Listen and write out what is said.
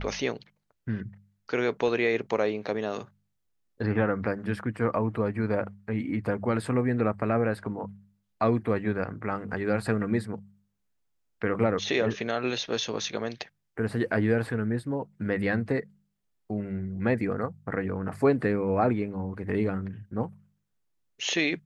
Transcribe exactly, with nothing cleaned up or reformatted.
actuación. Mm. Creo que podría ir por ahí encaminado. Es que claro, en plan, yo escucho autoayuda y, y tal cual, solo viendo las palabras como autoayuda, en plan, ayudarse a uno mismo. Pero claro, Sí, al eh, final es eso básicamente. pero es ay- ayudarse a uno mismo mediante un medio, ¿no? Rollo, una fuente o alguien o que te digan, ¿no? Sí,